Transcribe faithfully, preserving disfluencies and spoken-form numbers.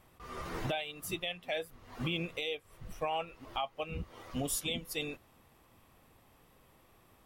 The incident has been a frown upon Muslims in